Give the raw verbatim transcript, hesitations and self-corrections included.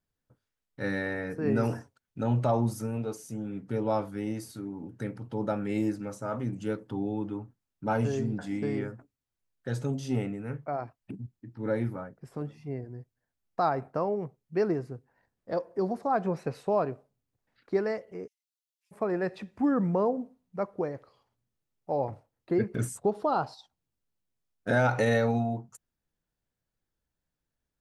É, sei. não não tá usando assim pelo avesso o tempo todo a mesma, sabe? O dia todo, mais de um Sei, sei. dia. Questão de higiene, né? Ah, E por aí vai. questão de higiene. Tá, então, beleza. Eu, eu vou falar de um acessório que ele é, é- eu falei, ele é tipo o irmão da cueca. Ó, ok? Ficou fácil. É, é o